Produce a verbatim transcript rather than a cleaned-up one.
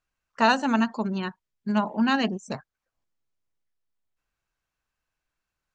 Cada semana comía. No, una delicia.